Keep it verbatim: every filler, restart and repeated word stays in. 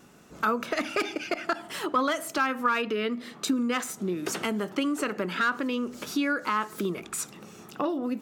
Okay. Well, let's dive right in to Nest news and the things that have been happening here at Phoenix. Oh, we